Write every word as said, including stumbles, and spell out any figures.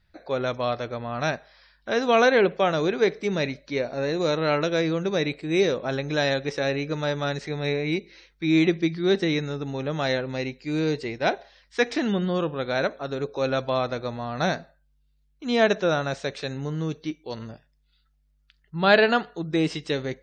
കൊലപാതകമാണ്. അതായത് വളരെ എളുപ്പമാണ്. ഒരു വ്യക്തി മരിക്കുക, അതായത് വേറൊരാളുടെ കൈകൊണ്ട് മരിക്കുകയോ അല്ലെങ്കിൽ അയാൾക്ക് ശാരീരികമായി മാനസികമായി പീഡിപ്പിക്കുകയോ ചെയ്യുന്നത് മൂലം അയാൾ മരിക്കുകയോ ചെയ്താൽ സെക്ഷൻ മുന്നൂറ് പ്രകാരം അതൊരു കൊലപാതകമാണ്. ഇനി അടുത്തതാണ് സെക്ഷൻ മുന്നൂറ്റി ഒന്ന്. മരണം ഉദ്ദേശിച്ച വ്യക്തി